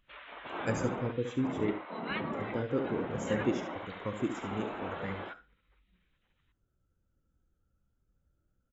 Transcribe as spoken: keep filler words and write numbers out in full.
As a property trade, it's entitled to a percentage of the profits it makes for the bank.